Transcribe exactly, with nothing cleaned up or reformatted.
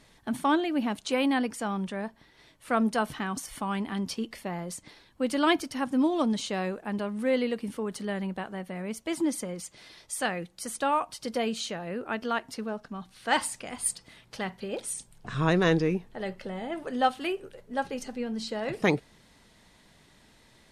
And finally, we have Jane Alexandra from Dove House Fine Antique Fairs. We're delighted to have them all on the show and are really looking forward to learning about their various businesses. So, to start today's show, I'd like to welcome our first guest, Claire Pierce. Hi, Mandy. Hello, Claire. Lovely, lovely to have you on the show. Thank you.